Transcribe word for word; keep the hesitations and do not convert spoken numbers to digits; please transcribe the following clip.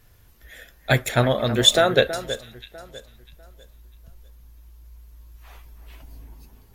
I cannot understand it.